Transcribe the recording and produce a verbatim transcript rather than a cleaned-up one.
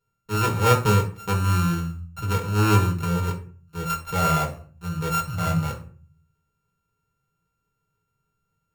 Is it worth it for me to get really good at this job in this moment?